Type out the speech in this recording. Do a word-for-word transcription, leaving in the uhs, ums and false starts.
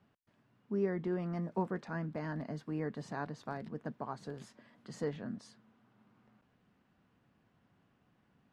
We are doing an overtime ban as we are dissatisfied with the boss's decisions.